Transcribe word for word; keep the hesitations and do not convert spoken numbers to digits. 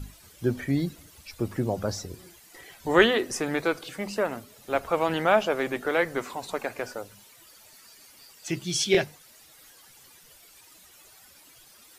Depuis, je peux plus m'en passer. Vous voyez, c'est une méthode qui fonctionne. La preuve en image avec des collègues de France trois Carcassonne. C'est ici à